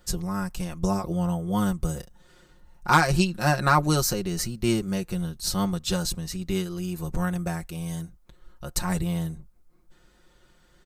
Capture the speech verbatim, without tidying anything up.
line can't block one on one, but I he and I will say this: he did make an, some adjustments. He did leave a running back in, a tight end.